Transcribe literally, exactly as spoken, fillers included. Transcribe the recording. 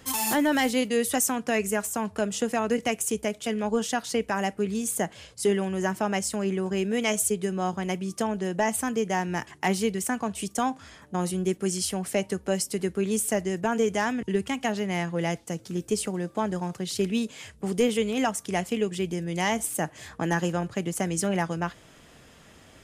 Un homme âgé de soixante ans exerçant comme chauffeur de taxi est actuellement recherché par la police. Selon nos informations, il aurait menacé de mort un habitant de Bassin-des-Dames, âgé de cinquante-huit ans. Dans une déposition faite au poste de police de Bain-des-Dames, le quinquagénaire relate qu'il était sur le point de rentrer chez lui pour déjeuner lorsqu'il a fait l'objet des menaces. En arrivant près de sa maison, il a remarqué